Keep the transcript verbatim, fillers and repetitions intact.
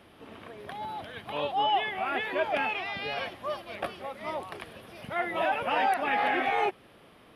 Oh, nice, get back. Yeah. There we go. Nice play, baby.